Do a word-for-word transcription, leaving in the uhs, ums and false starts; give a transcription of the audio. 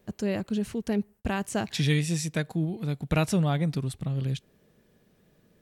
a to je akože full time práca. Čiže vy ste si takú, takú pracovnú agentúru spravili ešte?